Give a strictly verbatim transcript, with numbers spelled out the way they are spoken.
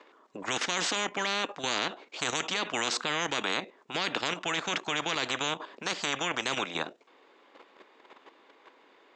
গ্ৰোফাৰ্ছৰ পৰা পোৱা শেহতীয়া পুৰস্কাৰৰ বাবে মই ধন পৰিশোধ কৰিব লাগিব নে সেইবোৰ বিনামূলীয়া?